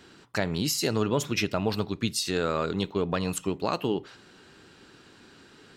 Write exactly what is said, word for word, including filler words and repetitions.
комиссия, но в любом случае там можно купить некую абонентскую плату.